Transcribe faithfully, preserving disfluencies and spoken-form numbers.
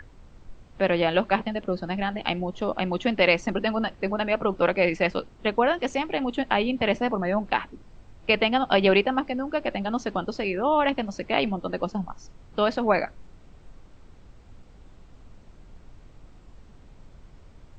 pero ya en los castings de producciones grandes hay mucho hay mucho interés. Siempre tengo una, tengo una amiga productora que dice eso. Recuerden que siempre hay mucho hay intereses por medio de un casting. Que tengan, y ahorita más que nunca, que tengan no sé cuántos seguidores, que no sé qué, hay un montón de cosas más. Todo eso juega.